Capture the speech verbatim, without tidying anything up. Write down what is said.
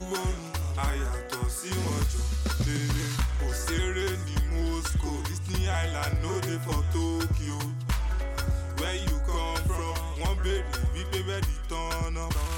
Wọ́n àyàtọ̀ sí wọn jọ. Kò ṣeré ní Moscow, Disney Island no dey for Tokyo. Where you come from? Wọ́n béèrè wípé where the turn up.